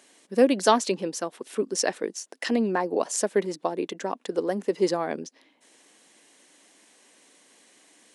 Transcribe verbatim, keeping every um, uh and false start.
Without exhausting himself with fruitless efforts, the cunning Magua suffered his body to drop to the length of his arms,